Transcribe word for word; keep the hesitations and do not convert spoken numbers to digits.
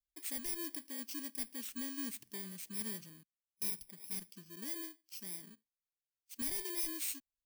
Соперники получили капустный лист, полный смородины, и от кухарки Елены чаю. Смородина они